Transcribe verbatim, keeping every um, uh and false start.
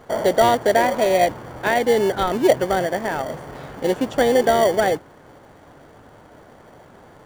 The dog that I had, I didn't, um, he had to run at the house. And if you train a dog right,